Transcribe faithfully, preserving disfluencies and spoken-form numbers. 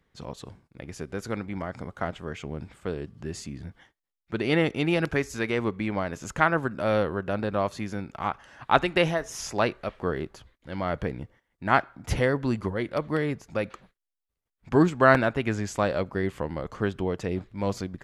also, like I said, that's going to be my controversial one for this season. But the Indiana Pacers, I gave a B minus. It's kind of uh, redundant off season. I I think they had slight upgrades, in my opinion. Not terribly great upgrades. Like Bruce Brown, I think is a slight upgrade from uh, Chris Duarte, mostly because